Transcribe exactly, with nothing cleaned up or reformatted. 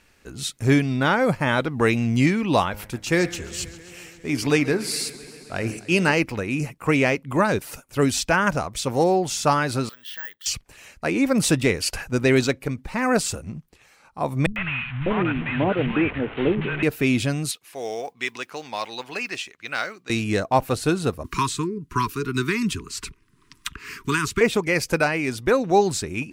who know how to bring new life to churches. These leaders, they innately create growth through startups of all sizes and shapes. They even suggest that there is a comparison of many modern, modern business leaders. Ephesians four biblical model of leadership. You know, the uh, offices of apostle, prophet and evangelist. Well, our special guest today is Bill Woolsey,